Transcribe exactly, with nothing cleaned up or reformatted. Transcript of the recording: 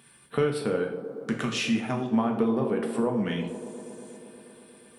hurt her because she held my beloved from me.